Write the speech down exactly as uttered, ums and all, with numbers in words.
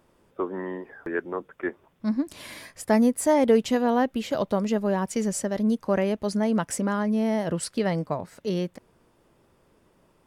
pracovní jednotky. Uhum. Stanice Deutsche Welle píše o tom, že vojáci ze Severní Koreje poznají maximálně ruský venkov. I